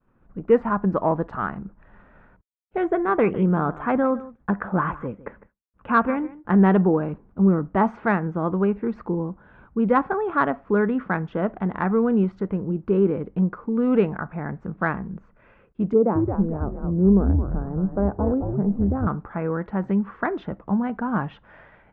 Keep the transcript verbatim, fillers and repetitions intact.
Like, this happens all the time. Here's another email titled, A Classic. Catherine, I met a boy, and we were best friends all the way through school. We definitely had a flirty friendship, and everyone used to think we dated, including our parents and friends. He did ask me out numerous times, but I always turned him down, prioritizing friendship. Oh my gosh.